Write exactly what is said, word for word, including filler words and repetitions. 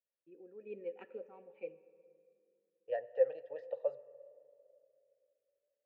بيقولوا لي إن الأكل طعمه حلو. يعني بتعملي twist خاص